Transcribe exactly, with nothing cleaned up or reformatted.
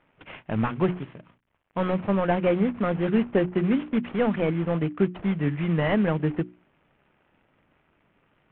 Margot Stiffer. En entrant dans l'organisme, un virus se multiplie en réalisant des copies de lui-même lors de ce